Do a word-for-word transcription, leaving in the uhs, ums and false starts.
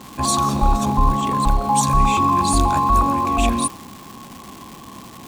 از خالق مجازم سرش از قدار کشست